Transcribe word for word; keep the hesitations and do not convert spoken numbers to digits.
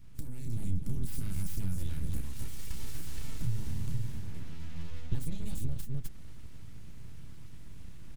la impulsa hacia adelante. Las niñas no... no